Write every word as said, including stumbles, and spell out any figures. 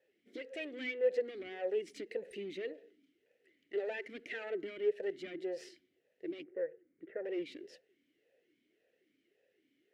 Dictating language in the law leads to confusion and a lack of accountability for the judges to make their determinations.